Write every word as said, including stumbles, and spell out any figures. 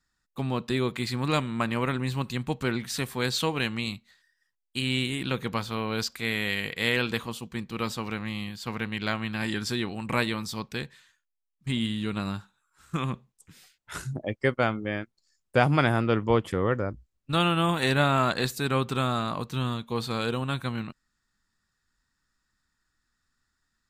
como te digo, que hicimos la maniobra al mismo tiempo, pero él se fue sobre mí. Y lo que pasó es que él dejó su pintura sobre mi, sobre mi lámina y él se llevó un rayonzote y yo nada. Es que también estás manejando el bocho, ¿verdad? No, no, no, era, este era otra, otra cosa, era una camioneta.